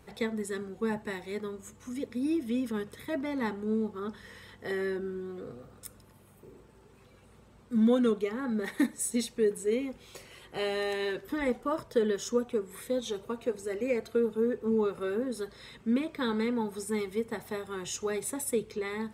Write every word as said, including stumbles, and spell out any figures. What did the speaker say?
La carte des amoureux apparaît, donc vous pourriez vivre un très bel amour, hein, euh, monogame, si je peux dire. Euh, peu importe le choix que vous faites, je crois que vous allez être heureux ou heureuse, mais quand même, on vous invite à faire un choix, et ça, c'est clair.